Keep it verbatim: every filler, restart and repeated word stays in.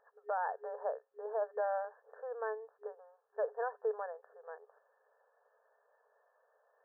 but they had they have the three months thing, so you cannot stay more than three months.